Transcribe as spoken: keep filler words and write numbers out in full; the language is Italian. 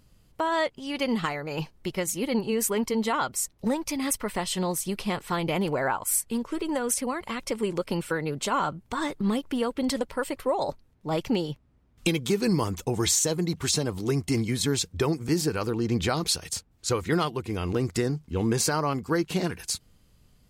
But you didn't hire me because you didn't use LinkedIn Jobs. LinkedIn has professionals you can't find anywhere else, including those who aren't actively looking for a new job, but might be open to the perfect role, like me. In a given month, over seventy percent of LinkedIn users don't visit other leading job sites. So if you're not looking on LinkedIn, you'll miss out on great candidates